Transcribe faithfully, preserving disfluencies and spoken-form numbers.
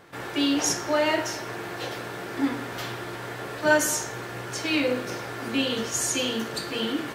b squared plus two b c b